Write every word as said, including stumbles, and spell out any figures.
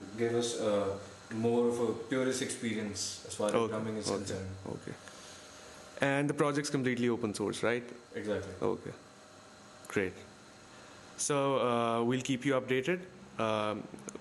Gave us uh, more of a purist experience as far as okay. drumming is okay. concerned. Okay. And the project's completely open source, right? Exactly. Okay. Great. So uh, we'll keep you updated. Um,